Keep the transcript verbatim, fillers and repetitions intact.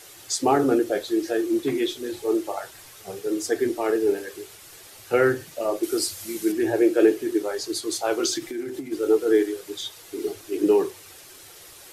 smart manufacturing side, integration is one part. Uh, then the second part is analytics. Third, uh, because we will be having connected devices, so cyber security is another area which you know ignored.